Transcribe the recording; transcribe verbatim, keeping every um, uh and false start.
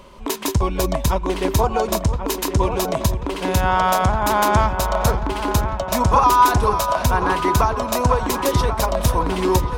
Follow me, I go there, follow you, follow me. Yeah. You bad, and I dey bad the way you dey shake hands for me, oh.